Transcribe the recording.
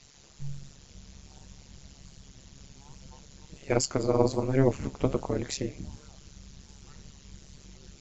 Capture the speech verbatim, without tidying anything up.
Я сказал Звонарев. Кто такой Алексей?